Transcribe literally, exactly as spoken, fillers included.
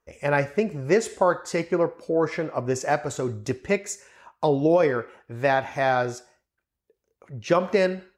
And I think this particular portion of this episode depicts a lawyer that has jumped in